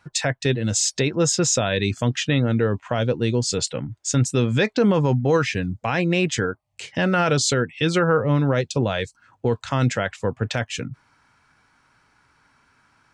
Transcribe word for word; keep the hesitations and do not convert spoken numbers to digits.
protected in a stateless society functioning under a private legal system, since the victim of abortion, by nature, cannot assert his or her own right to life or contract for protection.